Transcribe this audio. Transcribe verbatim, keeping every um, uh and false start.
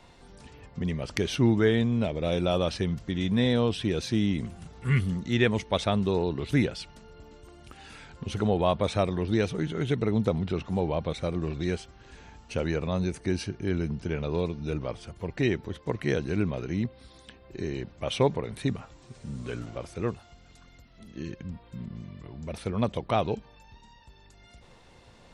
Mínimas que suben, habrá heladas en Pirineos y así iremos pasando los días. No sé cómo va a pasar los días. Hoy, hoy se preguntan muchos cómo va a pasar los días Xavi Hernández, que es el entrenador del Barça. ¿Por qué? Pues porque ayer el Madrid eh, pasó por encima del Barcelona. Eh, Barcelona tocado,